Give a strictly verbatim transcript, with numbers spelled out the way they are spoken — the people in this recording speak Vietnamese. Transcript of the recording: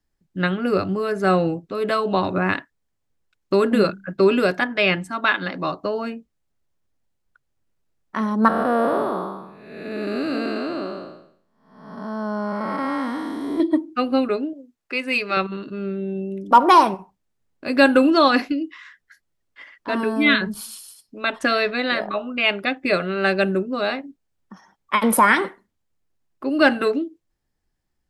Nắng lửa mưa dầu tôi đâu bỏ bạn. Tối Ừ. lửa tối lửa tắt đèn sao bạn lại bỏ tôi? À, mặt. Không, không đúng. Cái gì mà ừm, Bóng đèn. ấy, gần đúng rồi. Gần đúng À, nha. Mặt trời với lại bóng đèn các kiểu là gần đúng rồi đấy. ánh sáng. Cũng gần đúng.